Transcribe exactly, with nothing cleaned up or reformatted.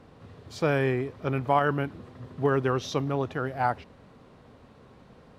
say, an environment where there's some military action.